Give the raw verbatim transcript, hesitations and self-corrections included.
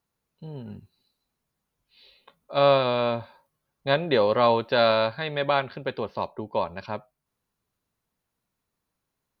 อืม เอ่อ งั้นเดี๋ยวเราจะให้แม่บ้านขึ้นไปตรวจสอบดูก่อนนะครับ